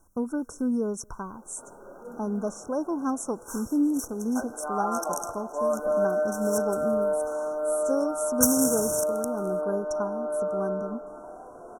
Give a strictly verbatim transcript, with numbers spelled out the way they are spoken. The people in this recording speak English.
Over two years passed, and the Schlegel household continued to lead its life of culture but not of noble ease, still swimming gracefully on the grey tides of London.